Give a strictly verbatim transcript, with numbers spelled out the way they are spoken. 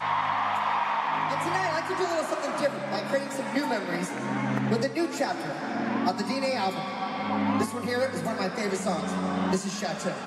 And tonight, I'd like to do a little something different by creating some new memories with a new chapter of the D N A album. This one here is one of my favorite songs. This is Chateau.